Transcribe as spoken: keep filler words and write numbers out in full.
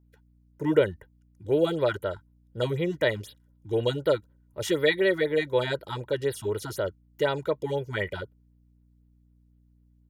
Prudent, Goan वार्ता, Navhind Times, Gomantak अशे वेगळे वेगळे गोंयांत आमकां जे सोर्स आसात ते आमकां पळोवंक मेळटात.